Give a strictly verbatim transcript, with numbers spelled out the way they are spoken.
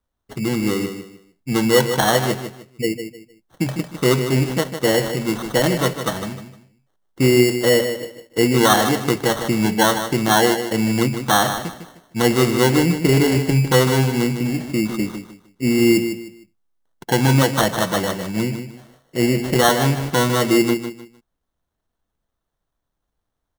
Ganhei. No meu caso, foi muita festa do Sandra, que é hilário, porque assim, o boss final é muito fácil, mas o jogo inteiro ele tem provas muito difíceis. E como meu pai trabalhava nisso, ele tirava um som ali